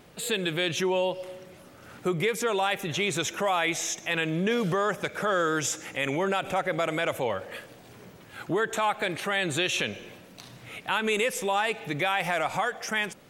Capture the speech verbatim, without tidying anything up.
This individual who gives their life to Jesus Christ and a new birth occurs, and we're not talking about a metaphor. We're talking transition. I mean, it's like the guy had a heart transplant.